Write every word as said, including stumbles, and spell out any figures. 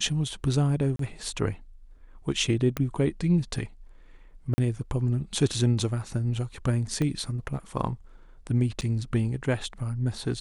function was to preside over history, which she did with great dignity, many of the prominent citizens of Athens occupying seats on the platform, the meetings being addressed by Messrs